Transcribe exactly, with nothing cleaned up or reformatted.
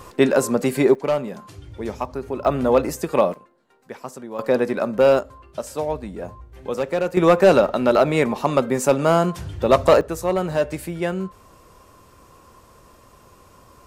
للأزمة في أوكرانيا ويحقق الأمن والاستقرار بحسب وكالة الأنباء السعودية. وذكرت الوكالة أن الأمير محمد بن سلمان تلقى اتصالا هاتفيا